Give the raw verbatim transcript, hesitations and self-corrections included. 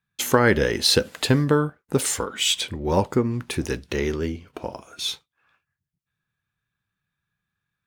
It's Friday, September the first, and welcome to the Daily Pause.